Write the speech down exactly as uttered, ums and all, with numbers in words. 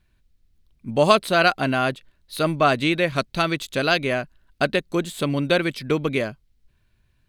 ਬਹੁਤ ਸਾਰਾ ਅਨਾਜ ਸੰਭਾਜੀ ਦੇ ਹੱਥਾਂ ਵਿੱਚ ਚਲਾ ਗਿਆ ਅਤੇ ਕੁਝ ਸਮੁੰਦਰ ਵਿੱਚ ਡੁੱਬ ਗਿਆ।